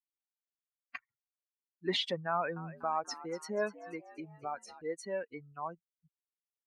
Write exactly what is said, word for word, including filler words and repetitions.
Lichtenau im Waldviertel liegt im Waldviertel in Neu